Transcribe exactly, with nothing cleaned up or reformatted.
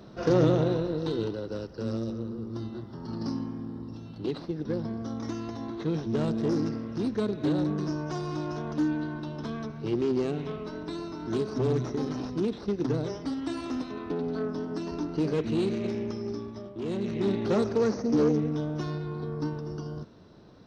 Не всегда чужда ты и горда, и меня не хочешь не всегда. Тихо-тихо, нежно, как во сне,